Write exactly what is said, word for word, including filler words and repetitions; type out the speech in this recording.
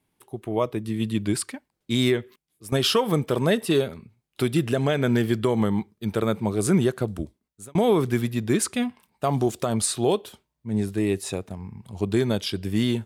купувати ді ві ді-диски. І знайшов в інтернеті тоді для мене невідомий інтернет-магазин Якабу. Замовив ді ві ді-диски, там був тайм-слот, мені здається, там година чи дві